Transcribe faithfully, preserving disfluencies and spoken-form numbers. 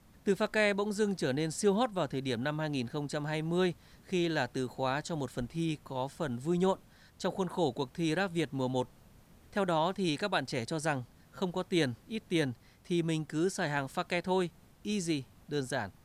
Từ pha ke bỗng dưng trở nên siêu hot vào thời điểm năm hai nghìn không trăm hai mươi khi là từ khóa cho một phần thi có phần vui nhộn trong khuôn khổ cuộc thi Rap Việt mùa một. Theo đó thì các bạn trẻ cho rằng không có tiền, ít tiền thì mình cứ xài hàng pha ke thôi, easy, đơn giản.